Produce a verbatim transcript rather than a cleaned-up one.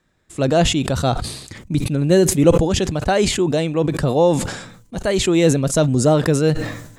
מפלגה שהיא ככה מתנדנדת והיא לא פורשת מתישהו, גם אם לא בקרוב, מתישהו יהיה איזה מצב מוזר כזה.